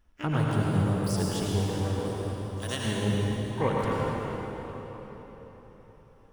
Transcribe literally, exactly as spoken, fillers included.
I might give her up since she won't. At any rate, for a time.